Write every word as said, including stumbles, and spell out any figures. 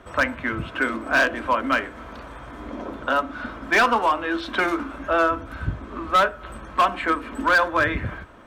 thank yous to add, if I may. Um, the other one is to uh, that bunch of railway